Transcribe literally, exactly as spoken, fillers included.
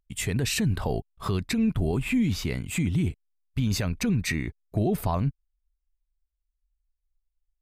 权的渗透和争夺愈演愈烈，并向政治、国防